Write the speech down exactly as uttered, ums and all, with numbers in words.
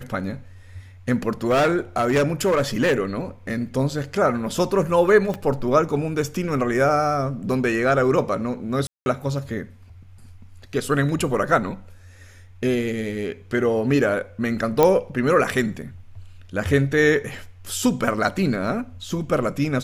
España, en Portugal había mucho brasilero, ¿no? Entonces, claro, nosotros no vemos Portugal como un destino en realidad donde llegar a Europa, no, no es una de las cosas que, que suenen mucho por acá, ¿no? Eh, pero mira, me encantó primero la gente, la gente súper latina, ¿eh? Súper latina,